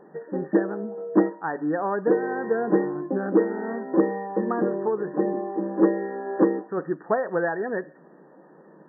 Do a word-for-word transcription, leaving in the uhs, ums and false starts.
C seven, idea or da da da da, C minus for the C. So if you play it without in it,